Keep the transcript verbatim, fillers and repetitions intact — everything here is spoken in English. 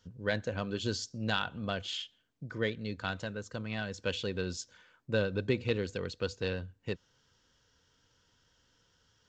rent at home. There's just not much great new content that's coming out, especially those the the big hitters that were supposed to hit.